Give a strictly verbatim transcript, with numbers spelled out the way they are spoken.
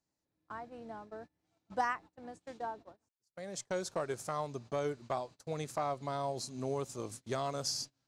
I D number back to Mister Douglas. The Spanish Coast Guard had found the boat about twenty-five miles north of Llanes.